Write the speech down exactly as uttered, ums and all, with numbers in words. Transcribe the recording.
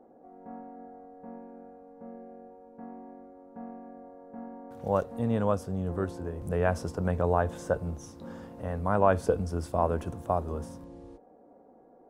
Well, at Indiana Wesleyan University, they asked us to make a life sentence, and my life sentence is father to the fatherless.